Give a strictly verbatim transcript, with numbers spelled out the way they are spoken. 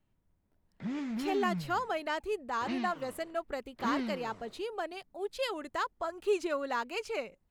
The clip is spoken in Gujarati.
છેલ્લા છ મહિનાથી દારૂના વ્યસનનો પ્રતિકાર કર્યા પછી મને ઊંચે ઉડતા પંખી જેવું લાગે છે.